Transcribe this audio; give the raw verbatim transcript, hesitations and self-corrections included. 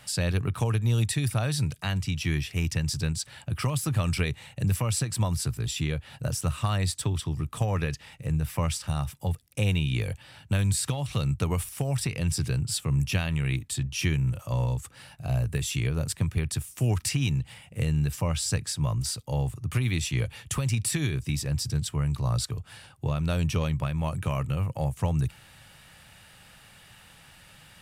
said it recorded nearly two thousand anti-Jewish hate incidents across the country in the first six months of this year. That's the highest total recorded in the first half of any year. Now, in Scotland, there were forty incidents from January to June of uh, this year. That's compared to fourteen in the first six months of the previous year. twenty-two of these incidents were in Glasgow. Well, I'm now joined by Mark Gardner from the